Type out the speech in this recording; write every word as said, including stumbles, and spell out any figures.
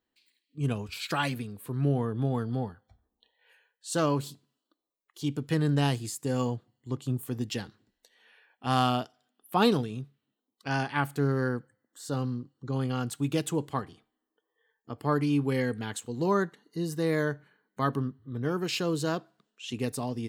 you know, striving for more and more and more. So he, keep a pin in that. He's still looking for the gem. Uh, finally, uh, after some going on, so we get to a party. A party where Maxwell Lord is there. Barbara Minerva shows up. She gets all the